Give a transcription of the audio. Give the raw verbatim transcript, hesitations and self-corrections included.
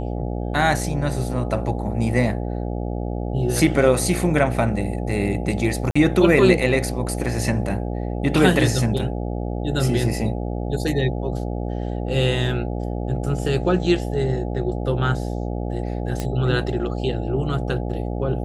Ah, sí, no, eso no, tampoco, ni idea. Ni idea. Sí, pero sí fui un gran fan de, de, de Gears, porque yo ¿Cuál tuve el, fue? el Xbox trescientos sesenta. Yo tuve el Ah, yo trescientos sesenta. también. Yo Sí, sí, también. sí. Yo soy de Xbox. Eh, entonces, ¿cuál Gears te, te gustó más? De, de así como de la trilogía, del uno hasta el tres. ¿Cuál?